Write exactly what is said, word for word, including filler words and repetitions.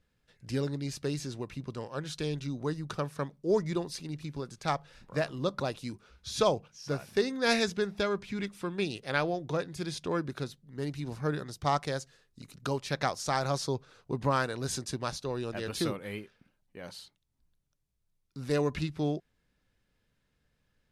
dealing in these spaces where people don't understand you, where you come from, or you don't see any people at the top Bro. that look like you. So Son. the thing that has been therapeutic for me, and I won't get into this story because many people have heard it on this podcast. You could go check out Side Hustle with Brian and listen to my story on Episode there too. Episode eight, yes. There were people